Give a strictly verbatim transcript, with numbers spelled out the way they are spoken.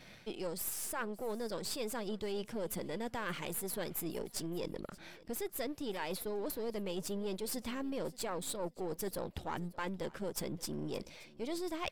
有上过那种线上一对一课程的，那当然还是算是有经验的嘛。可是整体来说，我所谓的没经验，就是他没有教授过这种团班的课程经验，也就是他